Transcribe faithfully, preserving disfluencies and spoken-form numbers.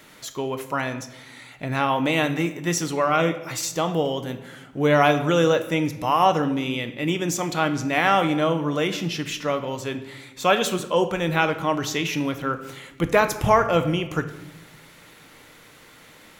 school with friends, and how, man, they, this is where I, I stumbled and where I really let things bother me. And, and even sometimes now, you know, relationship struggles. And so I just was open and had a conversation with her. But that's part of me. Pre-